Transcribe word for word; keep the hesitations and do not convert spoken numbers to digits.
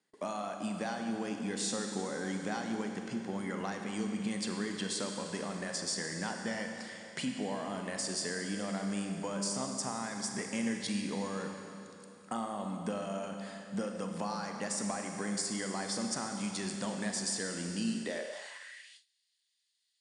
uh, evaluate your circle or evaluate the people in your life, and you'll begin to rid yourself of the unnecessary. Not that people are unnecessary, you know what I mean? But sometimes the energy or um, the, the, the vibe that somebody brings to your life, sometimes you just don't necessarily need that.